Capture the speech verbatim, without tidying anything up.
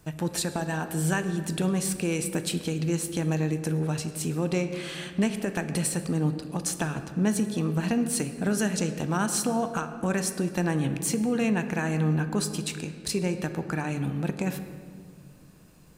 Nepotřeba dát zalít do misky, stačí těch dvě stě mililitrů vařící vody. Nechte tak deset minut odstát. Mezitím v hrnci rozehřejte máslo a orestujte na něm cibuli nakrájenou na kostičky. Přidejte pokrájenou mrkev